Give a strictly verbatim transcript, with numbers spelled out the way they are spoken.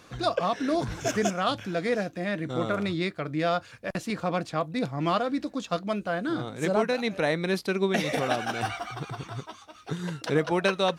मतलब आप लोग दिन रात लगे रहते हैं, रिपोर्टर हाँ। ने ये कर दिया, ऐसी खबर छाप दी, हमारा भी तो कुछ हक बनता है ना। हाँ, रिपोर्टर नहीं, प्राइम मिनिस्टर को भी नहीं छोड़ा हमने। रिपोर्टर तो अब